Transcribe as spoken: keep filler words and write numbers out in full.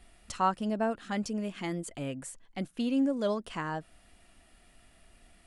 talking about hunting the hen's eggs and feeding the little calf